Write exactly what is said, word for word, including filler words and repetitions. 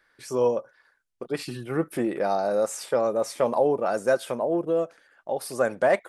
So richtig drippy, ja, das ist schon das ist schon Aura. Also, der hat schon Aura, auch so sein Back